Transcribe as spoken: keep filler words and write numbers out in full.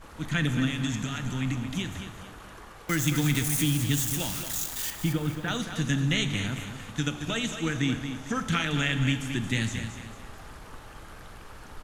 What kind of land is God going to give him? Where is he going to feed his flocks? He goes south to the Negev, to the place where the fertile land meets the desert.